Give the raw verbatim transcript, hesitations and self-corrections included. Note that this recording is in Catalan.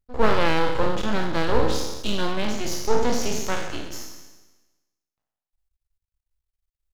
Juega al conjunt andalús i només disputa sis partits.